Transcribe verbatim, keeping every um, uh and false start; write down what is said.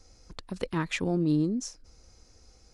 of the actual means.